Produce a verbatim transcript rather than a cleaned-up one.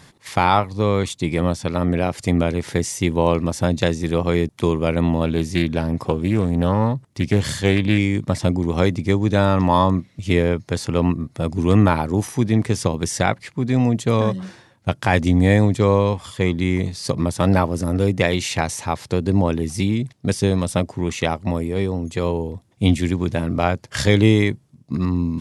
فرق داشت دیگه. مثلا میرفتیم برای فستیوال مثلا جزیره های دوربر مالزی، لنکاوی و اینا دیگه، خیلی مثلا گروه های دیگه بودن. ما هم یه به اصطلاح گروه معروف بودیم که صاحب سبک بودیم اونجا و قدیمی های اونجا خیلی مثلا نوازنده های دهه شصت هفتاد مالزی مثل مثلا کوروش یغمایی های اونجا و اینجوری بودن. بعد خیلی